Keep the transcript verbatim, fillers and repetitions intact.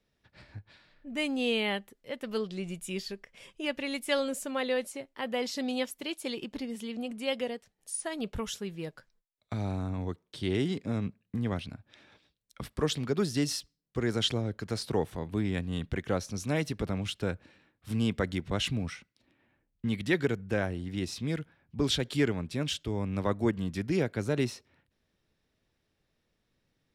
Да нет, это был для детишек. Я прилетела на самолете, а дальше меня встретили и привезли в Нигдегород. Сани прошлый век. А, окей, э, неважно. В прошлом году здесь произошла катастрофа. Вы о ней прекрасно знаете, потому что в ней погиб ваш муж. Нигдегород, да, и весь мир был шокирован тем, что новогодние деды оказались